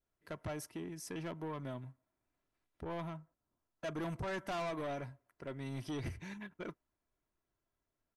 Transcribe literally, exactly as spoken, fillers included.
capaz que seja boa mesmo. Porra, abriu um portal agora pra mim aqui.